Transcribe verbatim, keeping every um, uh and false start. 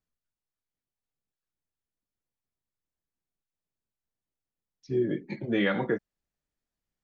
Sí, digamos que